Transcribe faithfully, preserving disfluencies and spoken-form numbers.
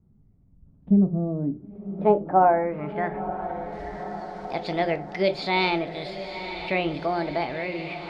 chemical and tank cars and stuff. That's another good sign that this train's going to Baton Rouge.